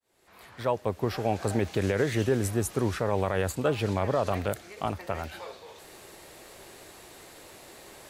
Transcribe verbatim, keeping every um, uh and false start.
Жалпы көші-қон қызметкерлері жедел іздестіру шаралары аясында жиырма бір адамды анықтаған.